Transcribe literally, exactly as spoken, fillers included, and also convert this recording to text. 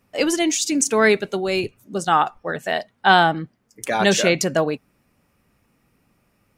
it was an interesting story, but the wait was not worth it. Um, gotcha. No shade to the week.